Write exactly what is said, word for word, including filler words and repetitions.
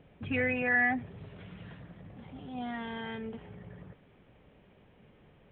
interior, and